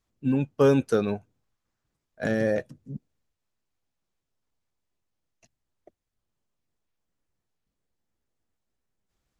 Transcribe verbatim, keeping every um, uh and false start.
num pântano. É,